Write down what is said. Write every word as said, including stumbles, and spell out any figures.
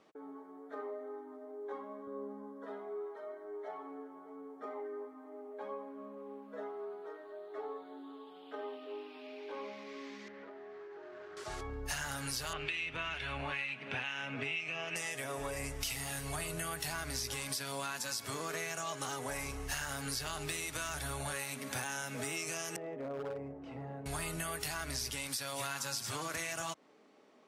Zombie but awake, 밤비가 내려way. Can't wait, no time is a game, so I just put it all my way. I'm zombie but awake, 밤비가 내려way. Can't wait, no time is a game, so I just put it all